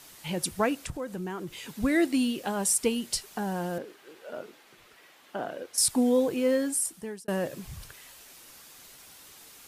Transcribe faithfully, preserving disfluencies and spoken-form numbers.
heads right toward the mountain. Where the uh, state uh, uh, uh, school is, there's a...